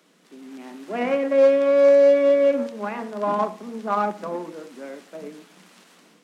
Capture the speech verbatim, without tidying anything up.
Singing and wailing when the blossoms are told of their fate.